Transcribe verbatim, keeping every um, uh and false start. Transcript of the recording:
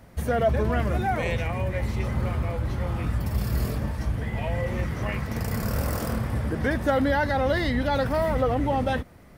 Set up perimeter. Man, all that shit blocked over the all this drink. The bitch told me I gotta leave. You gotta call. Look, I'm going back.